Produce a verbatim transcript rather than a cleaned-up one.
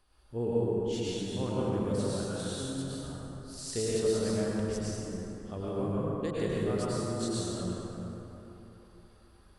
Oh, she's more universal as Susan says of However, let the first